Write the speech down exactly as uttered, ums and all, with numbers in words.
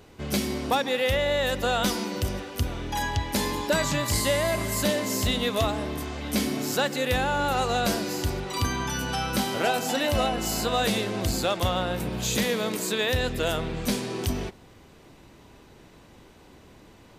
по беретам, даже в сердце синева затерялась, разлилась своим заманчивым цветом.